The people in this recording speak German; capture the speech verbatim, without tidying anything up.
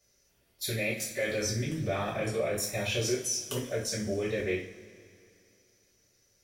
Zunächst galt das Minbar also als Herrschersitz und als Symbol der Welt.